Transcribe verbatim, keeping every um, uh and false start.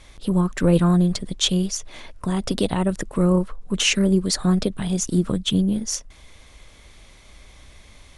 He walked right on into the chase, glad to get out of the grove, which surely was haunted by his evil genius.